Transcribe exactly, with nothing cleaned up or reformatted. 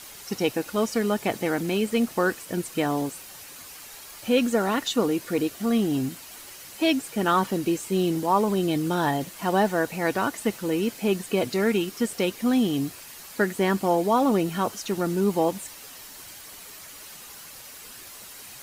to take a closer look at their amazing quirks and skills. Pigs are actually pretty clean. Pigs can often be seen wallowing in mud. However, paradoxically, pigs get dirty to stay clean. For example, wallowing helps to remove old